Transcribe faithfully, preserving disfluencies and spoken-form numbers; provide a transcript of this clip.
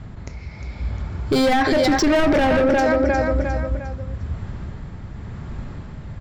Я хочу тебя обрадовать.